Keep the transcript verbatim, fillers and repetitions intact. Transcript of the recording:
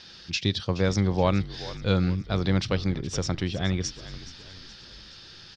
Stehtraversen geworden. Ähm, also dementsprechend ist das natürlich einiges.